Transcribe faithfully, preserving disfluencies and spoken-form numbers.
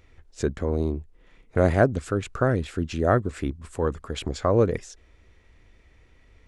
said Pauline, "and I had the first prize for geography before the Christmas holidays."